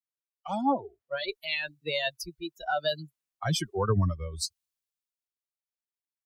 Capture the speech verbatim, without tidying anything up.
Oh. Right? And they had two pizza ovens. I should order one of those.